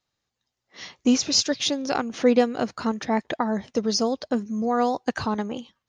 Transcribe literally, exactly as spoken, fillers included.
These restrictions on freedom of contract are the result of moral economy.